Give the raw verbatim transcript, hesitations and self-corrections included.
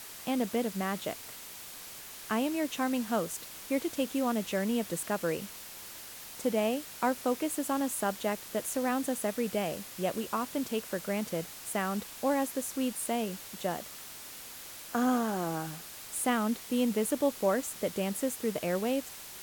and a bit of magic. I am your charming host, here to take you on a journey of discovery. Today, our focus is on a subject that surrounds us every day, yet we often take for granted: sound, or as the Swedes say, ljud. Ah, sound, the invisible force that dances through the airwaves.